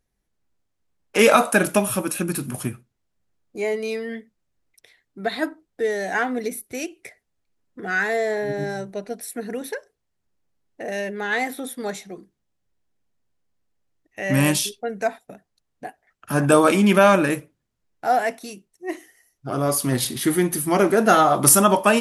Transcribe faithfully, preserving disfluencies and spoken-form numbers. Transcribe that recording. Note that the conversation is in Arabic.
ايه اكتر طبخة بتحبي تطبخيها؟ يعني بحب اعمل ستيك مع بطاطس مهروسة، آه، معاه صوص مشروم. آه، ماشي. بيكون تحفة. لا. هتدوقيني بقى ولا ايه؟ اه اكيد. خلاص ماشي، شوفي انت في مرة بجد ه- بس انا بقيم